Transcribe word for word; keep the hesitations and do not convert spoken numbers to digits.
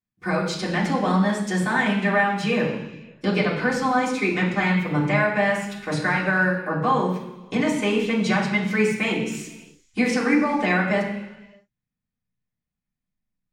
approach to mental wellness designed around you. You'll get a personalized treatment plan from a therapist, prescriber, or both in a safe and judgment-free space. Your Cerebral therapist